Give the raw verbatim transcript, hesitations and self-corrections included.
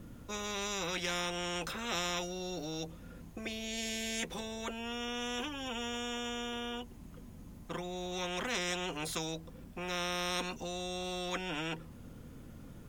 ยังเข้ามีผลรวงเร่งสุขงามโอน